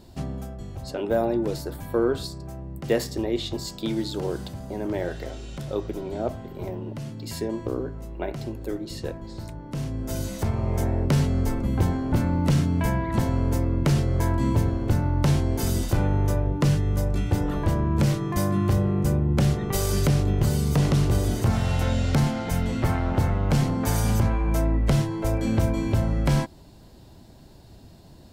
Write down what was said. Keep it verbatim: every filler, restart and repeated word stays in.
Sun Valley was the first destination ski resort in America, opening up in December nineteen thirty-six.